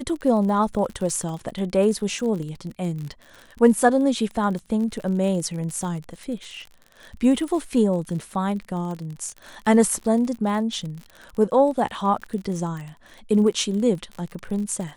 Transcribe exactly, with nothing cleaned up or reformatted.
Little Girl now thought to herself that her days were surely at an end, when suddenly she found a thing to amaze her inside the fish. Beautiful fields and fine gardens, and a splendid mansion, with all that heart could desire, in which she lived like a princess.